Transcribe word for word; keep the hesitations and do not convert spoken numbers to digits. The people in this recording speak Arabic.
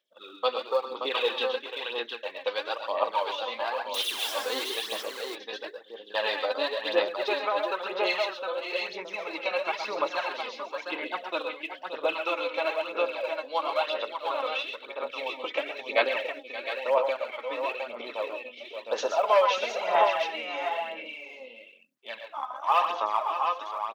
وانا كون مثير للجدل مثير للجدل يعني تبعت أربعة وعشرين عام يعني بعدين اجت بعد الجنسية اللي كانت محسومة يمكن من اكثر من اكثر بلندور اللي كانت بلندور كانت مونا ماشيه كل كان يتفق عليها سواء كانوا محبين بس ال أربعة وعشرين يعني يعني عاطفة عاطفة